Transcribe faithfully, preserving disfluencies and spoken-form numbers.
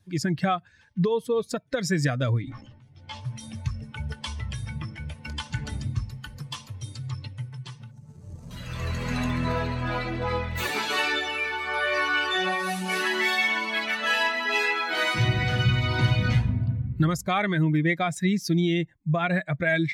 की संख्या दो सौ सत्तर से ज्यादा हुई। नमस्कार, मैं हूं विवेक आश्री। सुनिए बारह अप्रैल